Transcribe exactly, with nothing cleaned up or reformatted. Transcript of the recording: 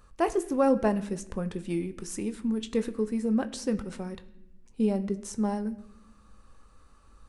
That is the well-beneficed point of view you perceive, from which difficulties are much simplified," he ended, smiling.